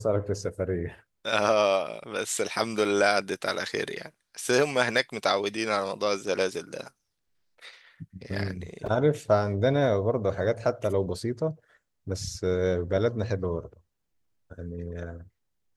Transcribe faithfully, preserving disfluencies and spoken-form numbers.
صارك في السفرية. اه بس الحمد لله عدت على خير يعني، بس هم هناك متعودين على موضوع الزلازل ده مم. يعني. عارف عندنا برضه حاجات حتى لو بسيطة، بس آه، بلدنا حلوة برضه يعني.